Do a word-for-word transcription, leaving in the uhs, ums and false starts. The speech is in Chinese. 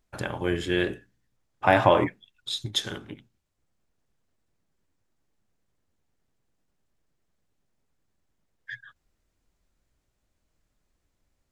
这样，或者是排好一个行程。